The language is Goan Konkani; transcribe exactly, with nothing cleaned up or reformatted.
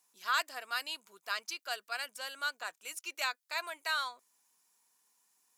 ह्या धर्मांनी भुतांची कल्पना जल्माक घातलीच कित्याक काय म्हणटा हांव.